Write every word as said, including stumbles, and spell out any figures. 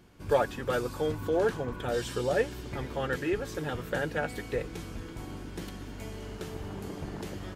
Brought to you by Lacombe Ford, home of tires for life. I'm Connor Beavis, and have a fantastic day.